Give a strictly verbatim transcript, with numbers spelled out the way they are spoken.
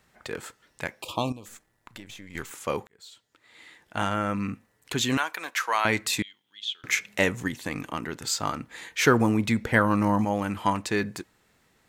that kind of gives you your focus. Um, because you're not going to try to research everything under the sun. Sure, when we do paranormal and haunted